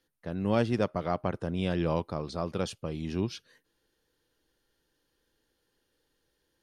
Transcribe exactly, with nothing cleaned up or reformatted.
que no hagi de pagar per tenir allò que els altres països